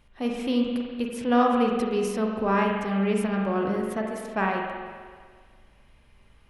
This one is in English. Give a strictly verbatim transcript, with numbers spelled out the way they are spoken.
I think it's lovely to be so quiet and reasonable and satisfied.